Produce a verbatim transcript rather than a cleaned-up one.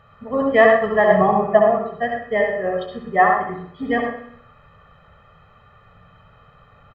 Nombreux théâtres allemands, notamment le Staatstheater Stuttgart et le Stiller